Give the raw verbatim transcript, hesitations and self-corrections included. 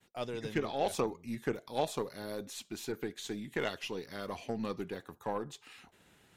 Other you than could also you could also add specifics, so you could actually add a whole nother deck of cards